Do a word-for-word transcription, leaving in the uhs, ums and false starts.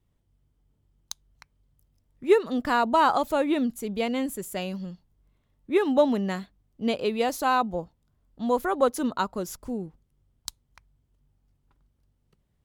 Wiem nkaabɔ a ɔfa wiem tebea ne nsesae ho. Wiem bɔ mu na, na ewia so abɔ. Mmofra bɔtum akɔ skuul.